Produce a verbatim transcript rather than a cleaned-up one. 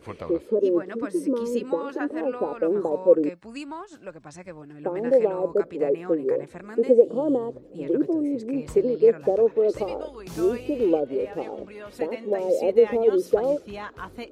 Fuerteabrazo. Y bueno, pues quisimos hacerlo lo mejor que pudimos, lo que pasa que bueno, el homenaje lo capitaneó Nekane Fernández y, y es lo que tú dices, que se le liaron las palabras. David Bowie, hoy eh, había cumplido setenta y siete años, fallecía hace